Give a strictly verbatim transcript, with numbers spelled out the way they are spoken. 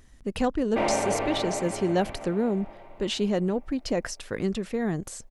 The Kelpie looked suspicious as he left the room, but she had no pretext for interference.